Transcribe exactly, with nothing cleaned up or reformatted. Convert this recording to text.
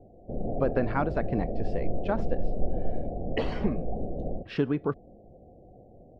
But then how does that connect to, say, justice? Should we prefer